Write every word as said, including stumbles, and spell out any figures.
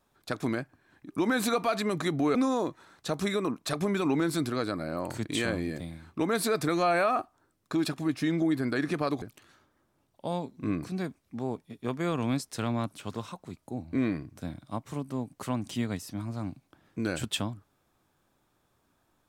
작품에. 로맨스가 빠지면 그게 뭐야? 어느 작품이건 작품이든 로맨스는 들어가잖아요. 그렇죠. 예, 예. 네. 로맨스가 들어가야 그 작품의 주인공이 된다. 이렇게 봐도. 어, 음. 근데 뭐 여배우 로맨스 드라마 저도 하고 있고, 음. 네 앞으로도 그런 기회가 있으면 항상 네. 좋죠.